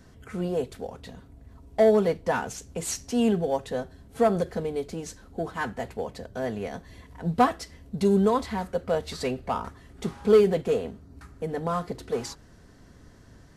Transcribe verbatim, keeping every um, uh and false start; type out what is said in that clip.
create water. All it does is steal water from the communities who had that water earlier, but do not have the purchasing power to play the game in the marketplace.